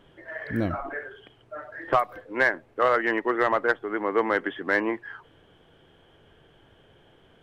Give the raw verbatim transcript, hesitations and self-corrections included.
Ναι. Θα, ναι, τώρα ο Γενικός Γραμματέας του Δήμου εδώ μου επισημαίνει